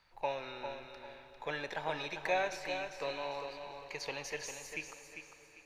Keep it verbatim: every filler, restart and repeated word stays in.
con, con letras oníricas y tonos que suelen ser